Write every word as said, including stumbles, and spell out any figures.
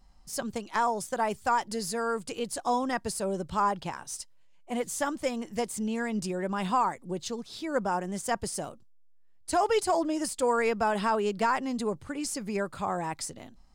something else that I thought deserved its own episode of the podcast. And it's something that's near and dear to my heart, which you'll hear about in this episode. Toby told me the story about how he had gotten into a pretty severe car accident.